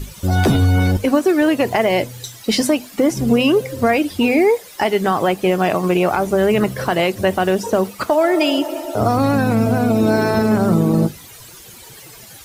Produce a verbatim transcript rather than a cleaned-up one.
It was a really good edit. It's just like this wink right here. I did not like it in my own video. I was literally gonna cut it because I thought it was so corny.